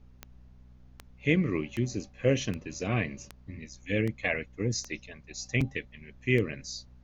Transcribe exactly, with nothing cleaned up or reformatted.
Himroo uses Persian designs and is very characteristic and distinctive in appearance.